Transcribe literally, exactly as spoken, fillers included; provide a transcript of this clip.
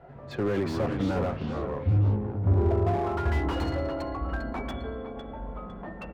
to really soften that up.